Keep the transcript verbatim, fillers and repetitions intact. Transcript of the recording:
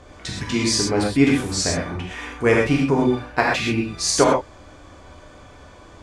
to produce the most beautiful sound where people actually stop